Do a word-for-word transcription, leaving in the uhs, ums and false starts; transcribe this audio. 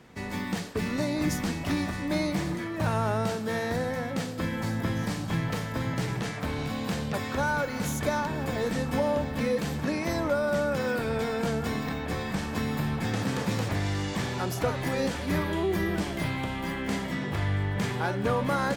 At least to keep me honest. A cloudy sky that won't get clearer. I'm stuck with you. I know my